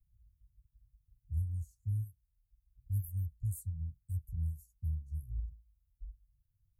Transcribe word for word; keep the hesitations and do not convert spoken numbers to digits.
I wish you every possible happiness and joy.